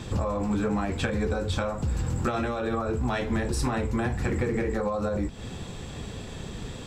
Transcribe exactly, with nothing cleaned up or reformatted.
आ, मुझे माइक चाहिए था अच्छा, पुराने वाले माइक में इस माइक में खर खर करके आवाज़ आ रही थी।